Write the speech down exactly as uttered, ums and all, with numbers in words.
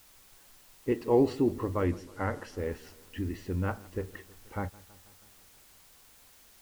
It also provides access to the synaptic packet.